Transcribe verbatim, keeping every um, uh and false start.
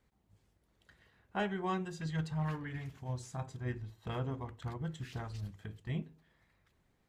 Hi everyone, this is your tarot reading for Saturday the third of October two thousand fifteen.